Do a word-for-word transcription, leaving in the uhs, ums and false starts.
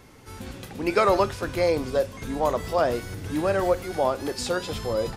When you go to look for games that you want to play, you enter what you want, and it searches for it,